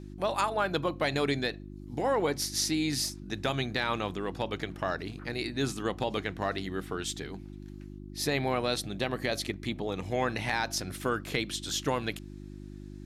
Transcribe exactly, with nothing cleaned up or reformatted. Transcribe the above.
Well, outline the book by noting that Borowitz sees the dumbing down of the Republican Party, and it is the Republican Party he refers to, saying more or less when the Democrats get people in horned hats and fur capes to storm the